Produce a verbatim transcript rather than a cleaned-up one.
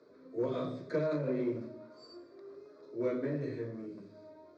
وأفكاري وملهمي